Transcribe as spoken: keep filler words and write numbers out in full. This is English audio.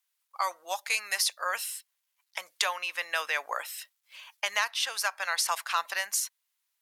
are walking this earth and don't even know their worth. And that shows up in our self-confidence.